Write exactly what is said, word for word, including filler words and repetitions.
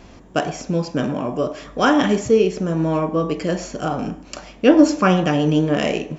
but it's most memorable why I say it's memorable because um you know those fine dining right